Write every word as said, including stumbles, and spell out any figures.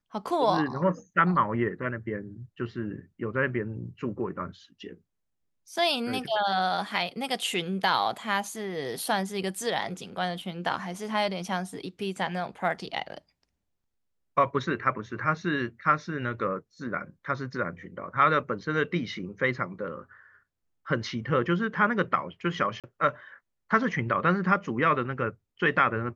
好酷哦。就是、然后三毛也在那边，就是有在那边住过一段时间。所以那个海那个群岛，它是算是一个自然景观的群岛，还是它有点像是Ibiza那种 Party Island？ 哦、呃，不是，它不是，它是它是那个自然，它是自然群岛，它的本身的地形非常的很奇特，就是它那个岛就小小呃，它是群岛，但是它主要的那个最大的那个